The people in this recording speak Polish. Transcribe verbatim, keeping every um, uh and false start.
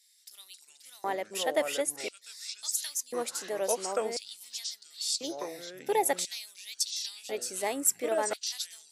ale przede wszystkim powstał z miłości do rozmowy i wymiany myśli, które zaczynają żyć i krążyć zainspirowane